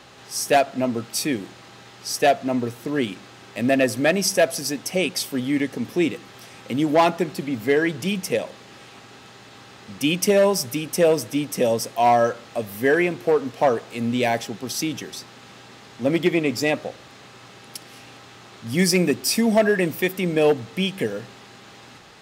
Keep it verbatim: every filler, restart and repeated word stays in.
step number two, step number three, and then as many steps as it takes for you to complete it. And you want them to be very detailed. Details, details, details are a very important part in the actual procedures. Let me give you an example. Using the two hundred fifty milliliter beaker